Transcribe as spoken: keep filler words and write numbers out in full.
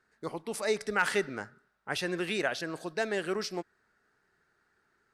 يحطوه في اي اجتماع خدمه عشان الغيره، عشان الخدام ما يغيروش